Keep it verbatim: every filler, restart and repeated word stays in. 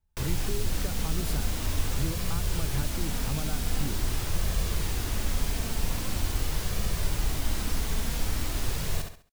रिपोर्टका अनुसार यो आत्मघाती हमला थियो।